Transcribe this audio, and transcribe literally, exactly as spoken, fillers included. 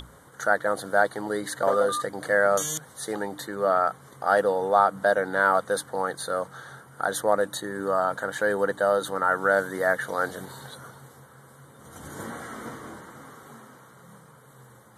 tracked down some vacuum leaks, got all those taken care of, seeming to uh, idle a lot better now at this point. So I just wanted to uh, kind of show you what it does when I rev the actual engine.